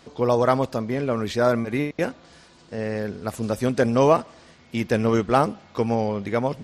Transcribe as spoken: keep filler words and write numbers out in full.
Colaboramos también la Universidad de Almería, eh, la Fundación Tecnova y Tecnoviplan como, digamos,